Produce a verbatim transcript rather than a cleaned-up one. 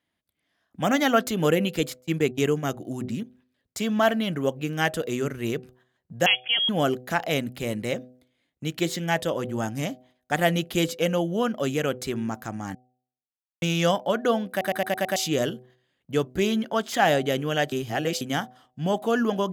Mano nyalo timore nikech timbe gero mag udi, tim mar nindruok gi ng'ato e yor rape, dhano nyuol ka en kende, nikech ng'ato ojwang'e, kata nikech en owuon oyiero tim ma kamano. Omiyo odong' kaka achiel, jopiny ochayo janyuol achiel ahinya, moko luongogi